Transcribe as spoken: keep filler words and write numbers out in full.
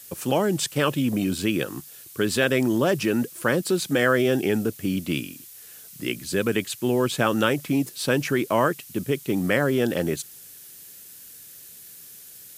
The Florence County Museum presenting Legend Francis Marion in the P D. The exhibit explores how nineteenth century art depicting Marion and his